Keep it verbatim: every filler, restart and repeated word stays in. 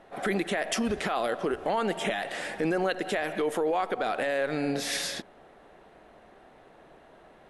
Bring the cat to the collar, put it on the cat, and then let the cat go for a walkabout. And